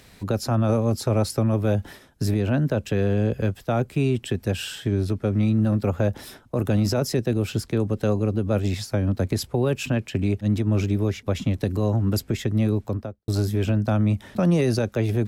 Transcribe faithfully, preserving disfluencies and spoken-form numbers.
Bogacano coraz to nowe zwierzęta, czy ptaki, czy też zupełnie inną trochę organizację tego wszystkiego, bo te ogrody bardziej się stają takie społeczne, czyli będzie możliwość właśnie tego bezpośredniego kontaktu ze zwierzętami. To nie jest jakaś